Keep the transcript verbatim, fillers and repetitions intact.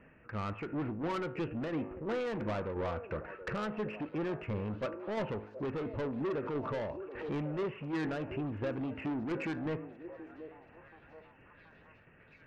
concert was one of just many planned by the rock star. Concerts to entertain, but also with a political cause. In this year, nineteen seventy-two, Richard Nixon